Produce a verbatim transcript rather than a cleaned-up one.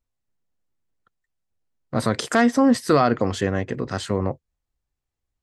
まあその機械損失はあるかもしれないけど、多少の。